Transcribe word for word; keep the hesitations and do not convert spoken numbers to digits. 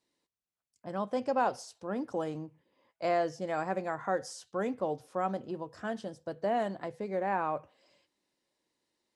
I don't think about sprinkling as, you know, having our hearts sprinkled from an evil conscience, but then I figured out